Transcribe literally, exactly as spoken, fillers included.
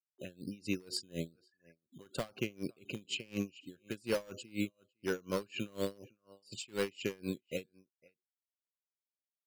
and easy listening. We're talking, it can change your physiology, your emotional situation. It,